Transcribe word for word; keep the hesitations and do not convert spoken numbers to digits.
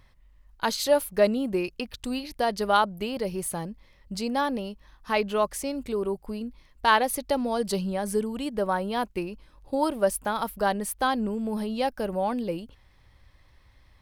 ਅਸ਼ਰਫ਼ ਗ਼ਨੀ ਦੇ ਇੱਕ ਟਵੀਟ ਦਾ ਜਵਾਬ ਦੇ ਰਹੇ ਸਨ, ਜਿਨ੍ਹਾਂ ਨੇ ਹਾਈਡ੍ਰੋਕਸੀਨ ਕਲੋਰੋਕੁਈਨ, ਪੈਰਾਸੀਟਾਮੋਲ ਜਿਹੀਆਂ ਜ਼ਰੂਰੀ ਦਵਾਈਆਂ ਤੇ ਹੋਰ ਵਸਤਾਂ ਅਫ਼ਗ਼ਾਨਿਸਤਾਨ ਨੂੰ ਮੁਹੱਈਆ ਕਰਵਾਉਣ ਲਈ